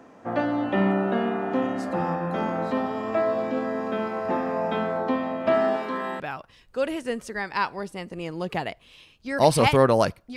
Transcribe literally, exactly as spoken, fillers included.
About. Go to his Instagram at Worst Anthony and look at it. Your also head, throw it a like.